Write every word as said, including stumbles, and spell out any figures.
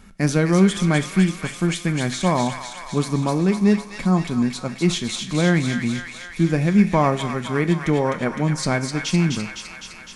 As I rose to my feet, the first thing I saw was the malignant countenance of Isis glaring at me through the heavy bars of a grated door at one side of the chamber.